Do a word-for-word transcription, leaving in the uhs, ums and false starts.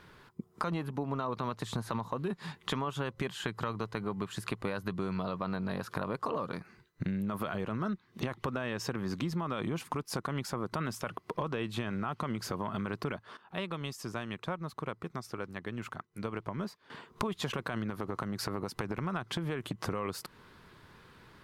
Koniec boomu na automatyczne samochody? Czy może pierwszy krok do tego, by wszystkie pojazdy były malowane na jaskrawe kolory? Nowy Iron Man? Jak podaje serwis Gizmodo, już wkrótce komiksowy Tony Stark odejdzie na komiksową emeryturę, a jego miejsce zajmie czarnoskóra piętnastoletnia geniuszka. Dobry pomysł? Pójście szlakami nowego komiksowego Spidermana czy Wielki Troll